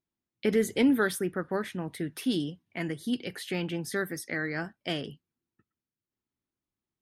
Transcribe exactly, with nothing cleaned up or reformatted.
It is inversely proportional to "T" and the heat-exchanging surface area "A".